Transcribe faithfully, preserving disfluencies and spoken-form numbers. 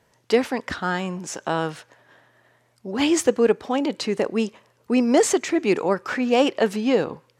different kinds of ways the Buddha pointed to that we, we misattribute or create a view